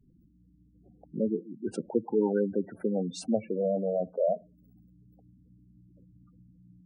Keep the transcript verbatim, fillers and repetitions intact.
Make it just a quick little way, take your finger and smush it around there like that.